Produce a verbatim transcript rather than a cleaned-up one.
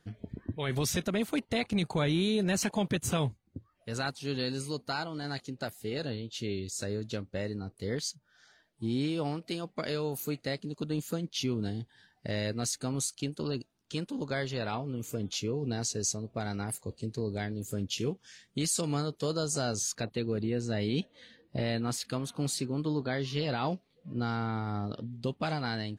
Bom, e você também foi técnico aí nessa competição. Exato, Júlio. Eles lutaram, né, na quinta-feira, a gente saiu de Ampere na terça. E ontem eu, eu fui técnico do infantil, né? É, nós ficamos quinto, quinto lugar geral no infantil, né? A seleção do Paraná ficou quinto lugar no infantil. E somando todas as categorias aí, é, nós ficamos com o segundo lugar geral na, do Paraná, né?